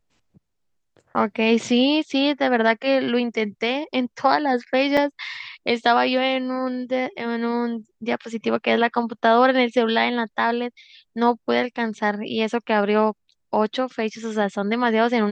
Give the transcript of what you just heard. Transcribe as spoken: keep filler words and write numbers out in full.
Ok, sí, sí, de verdad que lo intenté en todas las fechas. Estaba yo en un, de- en un diapositivo que es la computadora, en el celular, en la tablet, no pude alcanzar. Y eso que abrió ocho fechas, o sea, son demasiados